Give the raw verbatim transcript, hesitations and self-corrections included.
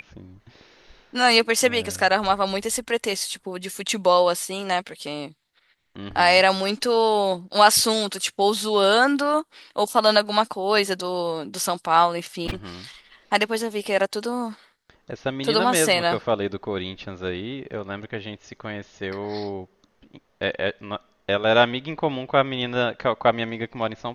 Sim. Não, e eu percebi que os É. caras arrumavam muito esse pretexto, tipo, de futebol, assim, né? Porque aí Uhum. era muito um assunto, tipo, ou zoando ou falando alguma coisa do, do São Paulo, enfim. Uhum. Aí depois eu vi que era tudo, Essa tudo menina uma mesmo que eu cena. falei do Corinthians aí, eu lembro que a gente se conheceu. é- é- no- ela era amiga em comum com a menina, com a com a minha amiga que mora em São